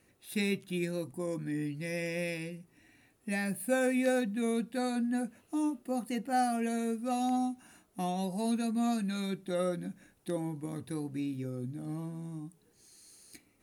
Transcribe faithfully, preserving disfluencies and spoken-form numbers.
s'étire comme une aile. La feuille d'automne, emportée par le vent, en ronde monotone, tombe en tourbillonnant.